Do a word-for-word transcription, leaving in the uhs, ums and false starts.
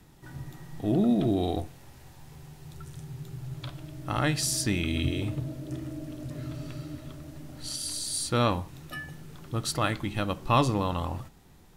Ooh. I see. So, looks like we have a puzzle on our